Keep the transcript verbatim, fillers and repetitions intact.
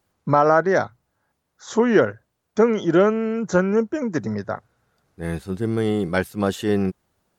말라리아, 수열 등 이런 전염병들입니다. 네, 선생님이 말씀하신